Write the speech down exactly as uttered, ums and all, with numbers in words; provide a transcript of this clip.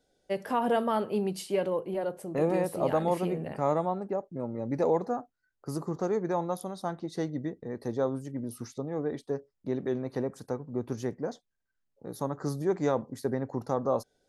E, kahraman imaj yara- yaratıldı Evet, diyorsun adam yani orada bir filmde. kahramanlık yapmıyor mu ya? Bir de orada kızı kurtarıyor, bir de ondan sonra sanki şey gibi, e, tecavüzcü gibi suçlanıyor ve işte gelip eline kelepçe takıp götürecekler. E, sonra kız diyor ki ya işte beni kurtardı aslında.